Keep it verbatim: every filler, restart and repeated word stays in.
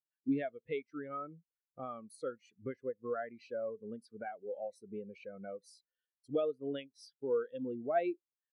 We have a Patreon. Um, search Bushwick Variety Show. The links for that will also be in the show notes, as well as the links for Emily White,